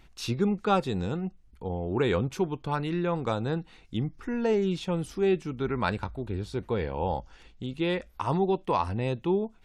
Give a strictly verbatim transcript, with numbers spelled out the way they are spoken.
지금까지는 어, 올해 연초부터 한 일 년간은 인플레이션 수혜주들을 많이 갖고 계셨을 거예요. 이게 아무것도 안 해도